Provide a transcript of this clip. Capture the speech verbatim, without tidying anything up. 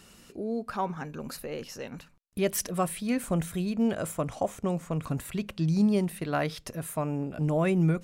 E U kaum handlungsfähig sind. Jetzt war viel von Frieden, von Hoffnung, von Konfliktlinien, vielleicht von neuen Möglichkeiten